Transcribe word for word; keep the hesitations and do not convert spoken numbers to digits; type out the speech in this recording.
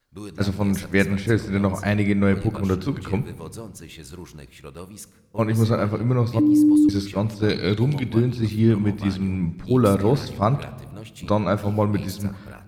Also von Schwert und Schild sind ja noch einige neue Pokémon dazugekommen. Und ich muss halt einfach immer noch sagen, dieses ganze Rumgedönse hier mit diesem Polaros fand, dann einfach mal mit diesem